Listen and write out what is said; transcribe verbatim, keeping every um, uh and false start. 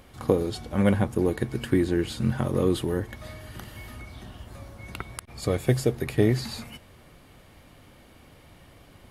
closed. I'm going to have to look at the tweezers and how those work. So I fixed up the case.